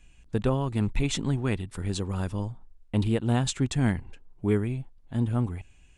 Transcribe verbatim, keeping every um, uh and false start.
The dog impatiently waited for his arrival, and he at last returned, weary and hungry.